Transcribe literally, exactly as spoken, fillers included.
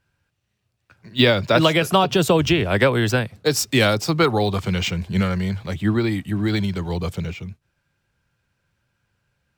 Yeah, that's like it's not just O G. I get what you're saying. It's yeah, it's a bit role definition. You know what I mean? Like you really, you really need the role definition.